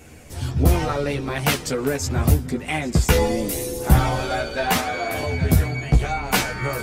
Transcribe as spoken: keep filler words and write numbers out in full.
Won't I lay my head to rest? Now who could answer me? How will I die?